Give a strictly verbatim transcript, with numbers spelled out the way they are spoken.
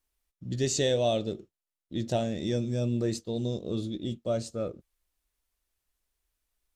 Bir de şey vardı. Bir tane yan- yanında işte onu özgü ilk başta